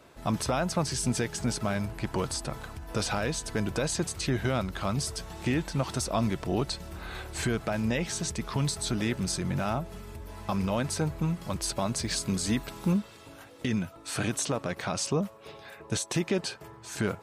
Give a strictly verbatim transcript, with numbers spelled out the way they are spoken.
Am zweiundzwanzigsten sechsten ist mein Geburtstag. Das heißt, wenn du das jetzt hier hören kannst, gilt noch das Angebot für mein nächstes Die Kunst zu leben Seminar am neunzehnten und zwanzigsten siebten in Fritzlar bei Kassel. Das Ticket für